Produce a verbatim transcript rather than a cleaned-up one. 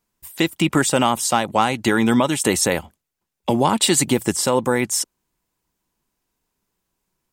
fifty percent off site-wide during their Mother's Day sale. A watch is a gift that celebrates